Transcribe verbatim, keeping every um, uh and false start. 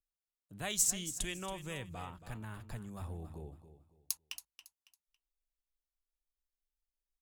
Thaisi twe Novemba kana kanyua hongo.